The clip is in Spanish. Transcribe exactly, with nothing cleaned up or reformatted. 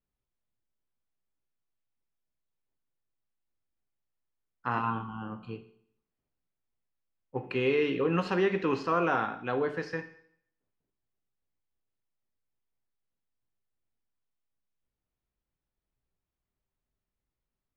Ah, ok. Ok. Hoy no sabía que te gustaba la, la U F C.